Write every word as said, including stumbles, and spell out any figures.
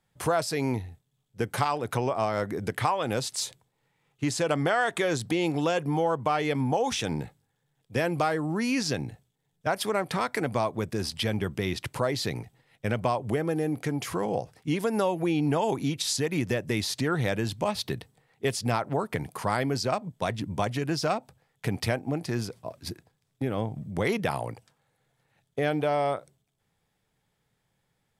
pressing the, col uh, the colonists, he said, America is being led more by emotion than by reason. That's what I'm talking about with this gender-based pricing and about women in control. Even though we know each city that they spearhead is busted. It's not working. Crime is up. Budget, budget is up. Contentment is, you know, way down. And uh,